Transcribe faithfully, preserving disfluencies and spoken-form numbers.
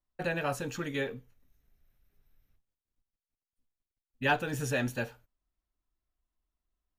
Deine Rasse, entschuldige. Ja, dann ist es Amstaff.